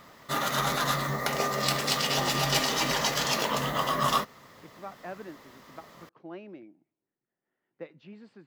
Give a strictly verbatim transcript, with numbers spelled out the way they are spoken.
It's about evidences. It's about proclaiming that Jesus is